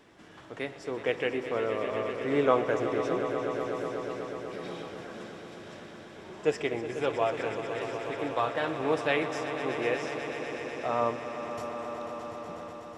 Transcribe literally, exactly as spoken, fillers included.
Okay, so get ready for a, a really long presentation. Just kidding, this is a bar camp. Lekin bar camp, no slides, no D S. Um,